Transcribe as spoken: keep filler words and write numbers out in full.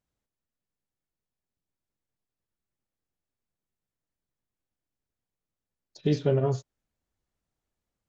Sí, suena.